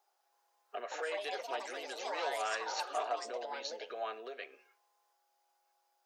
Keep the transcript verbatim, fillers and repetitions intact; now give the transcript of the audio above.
I'm afraid that if my dream is realized, I'll have no reason to go on living.